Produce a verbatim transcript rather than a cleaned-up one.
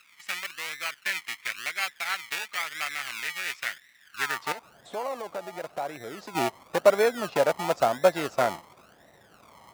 दिसंबर दो हज़ार तीन तक लगातार दो कातलाना हमले हुए सन, जिहदे च सोलह लोगों की गिरफ्तारी हुई सी ते परवेज मुशर्रफ मसां बचे सन।